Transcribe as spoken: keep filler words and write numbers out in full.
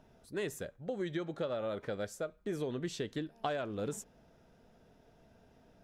Neyse, bu video bu kadar arkadaşlar. Biz onu bir şekil ayarlarız.